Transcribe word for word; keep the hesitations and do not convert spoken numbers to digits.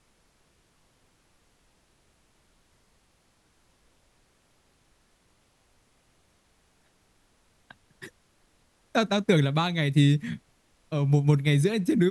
Tao tao tưởng là ba ngày thì ở một một ngày rưỡi trên núi